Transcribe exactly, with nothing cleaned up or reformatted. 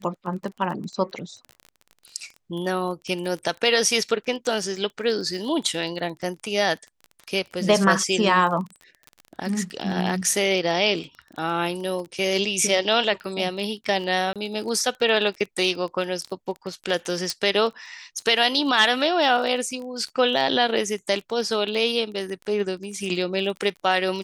importante para nosotros. No, qué nota, pero sí es porque entonces lo produces mucho, en gran cantidad, que pues es fácil Demasiado. ac- a- Ujú. acceder a él. Ay, no, qué delicia, Sí, ¿no? La comida súper. mexicana a mí me gusta, pero lo que te digo, conozco pocos platos. Espero, espero animarme, voy a ver si busco la, la receta del pozole y en vez de pedir domicilio me lo preparo.